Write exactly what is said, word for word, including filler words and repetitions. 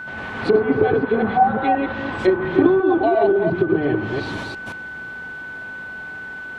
So he says, and hearken and do all of these commandments,